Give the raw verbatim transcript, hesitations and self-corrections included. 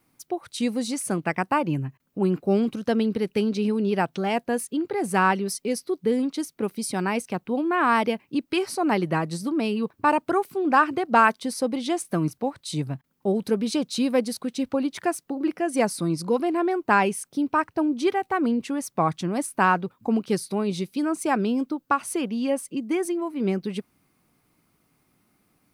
Esportivos de Santa Catarina. O encontro também pretende reunir atletas, empresários, estudantes, profissionais que atuam na área e personalidades do meio para aprofundar debates sobre gestão esportiva. Outro objetivo é discutir políticas públicas e ações governamentais que impactam diretamente o esporte no estado, como questões de financiamento, parcerias e desenvolvimento de